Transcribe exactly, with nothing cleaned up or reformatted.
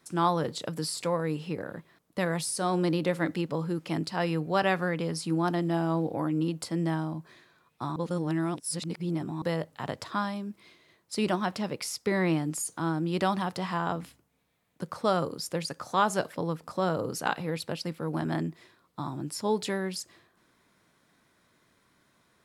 knowledge of the story here. There are so many different people who can tell you whatever it is you want to know or need to know, um, a bit at a time. So you don't have to have experience. Um, you don't have to have the clothes. There's a closet full of clothes out here, especially for women um, and soldiers.